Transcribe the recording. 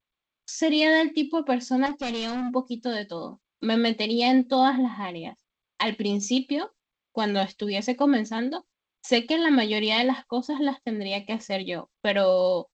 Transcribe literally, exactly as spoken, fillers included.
Sería del tipo de persona que haría un poquito de todo. Me metería en todas las áreas. Al principio, cuando estuviese comenzando, sé que la mayoría de las cosas las tendría que hacer yo, pero